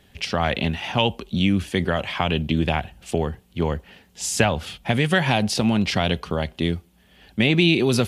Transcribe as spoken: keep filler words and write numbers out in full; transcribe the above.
try and help you figure out how to do that for yourself. Have you ever had someone try to correct you? Maybe it was a